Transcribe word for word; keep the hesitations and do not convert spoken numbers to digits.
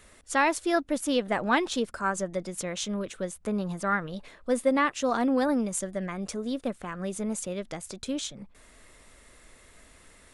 Sarsfield perceived that one chief cause of the desertion, which was thinning his army, was the natural unwillingness of the men to leave their families in a state of destitution.